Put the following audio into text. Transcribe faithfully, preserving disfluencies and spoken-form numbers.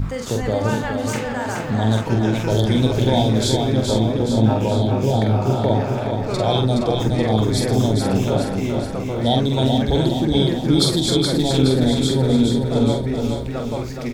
మనకు బలహీనతలో ఆయన శక్తిని సమాధానంలో ఆయన కృప చాలినంత మనం ఇస్తున్నాం కనుక దాన్ని మనం పొందుకుని క్రీస్తు చేస్తున్నాం.